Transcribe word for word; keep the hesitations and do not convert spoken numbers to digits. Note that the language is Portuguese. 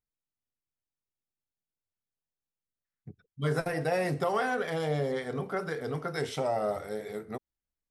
Mas a ideia, então, é, é- é nunca, de- é nunca deixar. é- é